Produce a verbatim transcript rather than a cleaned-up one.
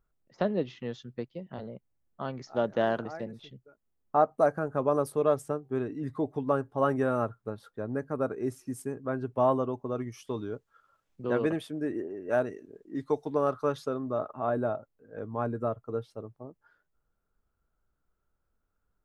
Sen ne düşünüyorsun peki? Hani hangisi daha Aynen, değerli aynı senin için? şekilde. Hatta kanka bana sorarsan böyle ilkokuldan falan gelen arkadaşlık. Yani ne kadar eskisi bence bağları o kadar güçlü oluyor. Ya Doğru. benim şimdi e, yani ilkokuldan arkadaşlarım da hala e, mahallede arkadaşlarım falan.